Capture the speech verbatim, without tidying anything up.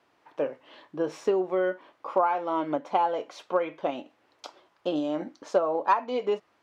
the silver Krylon metallic spray paint. And so I did this